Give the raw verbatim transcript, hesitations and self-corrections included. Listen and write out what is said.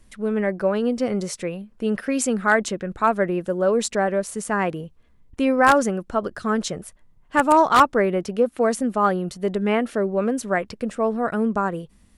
women are going into industry, the increasing hardship and poverty of the lower strata of society, the arousing of public conscience, have all operated to give force and volume to the demand for a woman's right to control her own body,